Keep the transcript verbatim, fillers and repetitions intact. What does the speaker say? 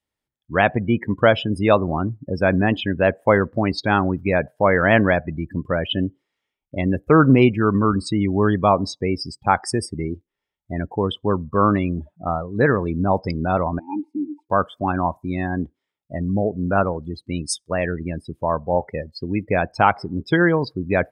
Rapid decompression is the other one. As I mentioned, if that fire points down, we've got fire and rapid decompression. And the third major emergency you worry about in space is toxicity. And of course, we're burning, uh, literally melting metal. I mean, I'm seeing sparks flying off the end and molten metal just being splattered against the far bulkhead. So we've got toxic materials, we've got